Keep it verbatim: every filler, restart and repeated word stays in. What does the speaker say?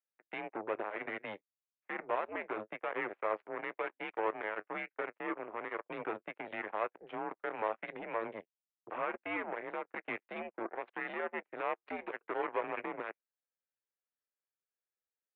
Team को बधाई दे दी। फिर बाद में गलती का एहसास होने पर एक और नया ट्वीट करके उन्होंने अपनी गलती के लिए हाथ जोड़कर माफी भी मांगी। भारतीय महिला क्रिकेट टीम को ऑस्ट्रेलिया के खिलाफ T twenty one one day match